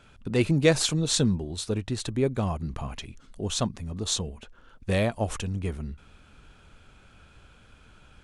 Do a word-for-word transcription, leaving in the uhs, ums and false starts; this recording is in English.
but they can guess from the symbols that it is to be a garden party, or something of the sort. They're often given.